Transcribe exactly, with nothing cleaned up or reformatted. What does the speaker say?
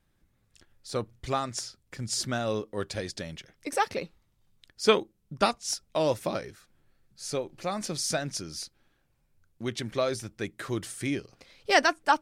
So plants can smell or taste danger. Exactly. So that's all five. So plants have senses, which implies that they could feel. Yeah, that's that.